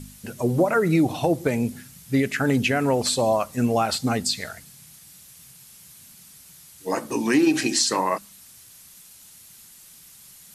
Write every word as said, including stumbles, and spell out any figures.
What are you hoping the Attorney General saw in last night's hearing? Well, I believe he saw